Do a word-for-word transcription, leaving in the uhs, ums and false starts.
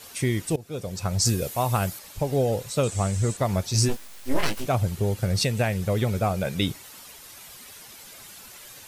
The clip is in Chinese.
去做各种尝试的，包含透过社团或干嘛，其实你会提到很多可能现在你都用得到的能力。